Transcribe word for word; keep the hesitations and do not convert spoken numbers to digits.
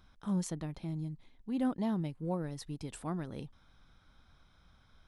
"Oh," said D'Artagnan, "we don't now make war as we did formerly."